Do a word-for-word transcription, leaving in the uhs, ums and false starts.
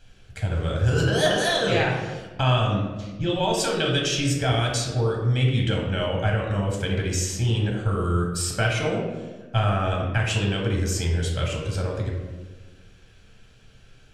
kind of a... yeah. Um, you'll also know that she's got, or maybe you don't know, I don't know if anybody's seen her special. Um, actually, nobody has seen her special because I don't think it